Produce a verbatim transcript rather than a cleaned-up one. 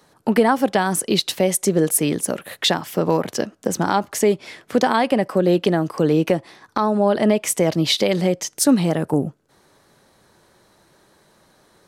Und genau für das ist die Festivalseelsorge geschaffen worden, dass man abgesehen von den eigenen Kolleginnen und Kollegen auch mal eine externe Stelle hat, zum Hergehen.